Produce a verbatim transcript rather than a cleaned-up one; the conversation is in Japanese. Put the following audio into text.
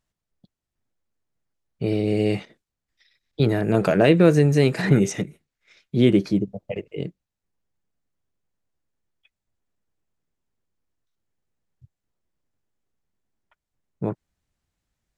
ええ、いいな。なんかライブは全然行かないんですよね。家で聞いてばっかりで。もう